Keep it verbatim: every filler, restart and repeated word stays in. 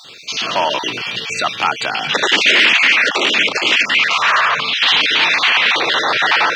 Tom Zapata.